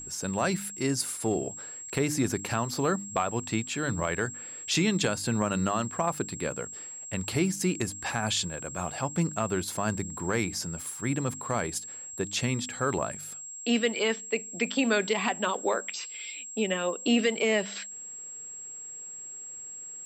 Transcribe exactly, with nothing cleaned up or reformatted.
And life is full. Casey is a counselor, Bible teacher, and writer. She and Justin run a nonprofit together. And Casey is passionate about helping others find the grace and the freedom of Christ that changed her life. Even if the, the chemo had not worked, you know, even if